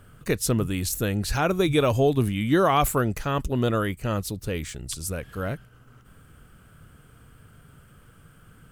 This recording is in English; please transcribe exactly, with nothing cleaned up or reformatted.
Look at some of these things. How do they get a hold of you? You're offering complimentary consultations. Is that correct?